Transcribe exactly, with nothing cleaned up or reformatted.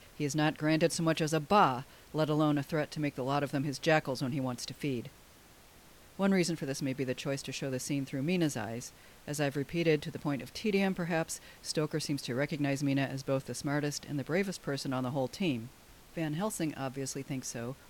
He is not granted so much as a ba, let alone a threat to make the lot of them his jackals when he wants to feed. One reason for this may be the choice to show the scene through Mina's eyes. As I've repeated, to the point of tedium perhaps, Stoker seems to recognize Mina as both the smartest and the bravest person on the whole team. Van Helsing obviously thinks so,